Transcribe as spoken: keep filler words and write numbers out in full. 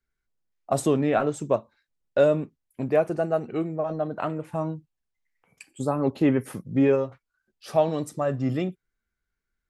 Ach so, nee, alles super. Ähm, und der hatte dann, dann irgendwann damit angefangen zu sagen, okay, wir, wir schauen uns mal die Links